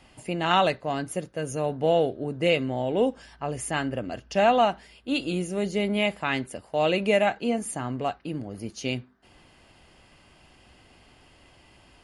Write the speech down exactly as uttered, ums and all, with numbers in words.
finale koncerta za obou u D-molu Alessandra Marcella i izvođenje Heinza Holligera i ansambla I Muzici.